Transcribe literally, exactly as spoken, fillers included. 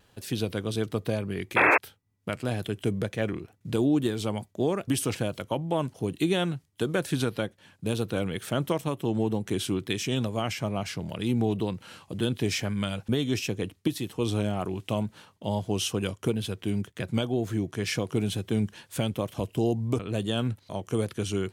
Fizetek azért a termékért, mert lehet, hogy többe kerül. De úgy érzem akkor, biztos lehetek abban, hogy igen, többet fizetek, de ez a termék fenntartható módon készült, és én a vásárlásommal, így módon, a döntésemmel mégiscsak egy picit hozzájárultam ahhoz, hogy a környezetünket megóvjuk, és a környezetünk fenntarthatóbb legyen a következő